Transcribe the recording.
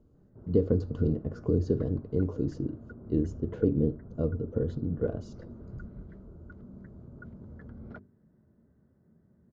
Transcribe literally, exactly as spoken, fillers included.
The difference between exclusive and inclusive is the treatment of the person addressed.